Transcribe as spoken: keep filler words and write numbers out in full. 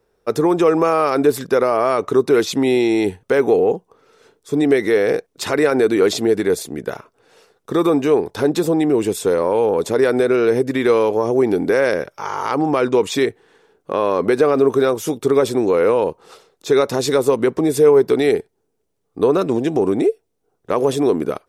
들어온 지 얼마 안 됐을 때라 그것도 열심히 빼고 손님에게 자리 안내도 열심히 해드렸습니다. 그러던 중 단체 손님이 오셨어요. 자리 안내를 해드리려고 하고 있는데 아무 말도 없이 어, 매장 안으로 그냥 쑥 들어가시는 거예요. 제가 다시 가서 몇 분이세요 했더니 너나 누군지 모르니? 라고 하시는 겁니다.